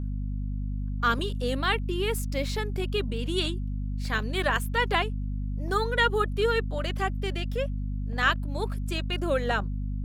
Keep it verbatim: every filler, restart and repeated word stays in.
আমি MRTS station থেকে বেরিয়েই সামনের রাস্তাটায় নোংরা ভর্তি হয়ে পড়ে থাকতে দেখে নাক মুখ চেপে ধরলাম।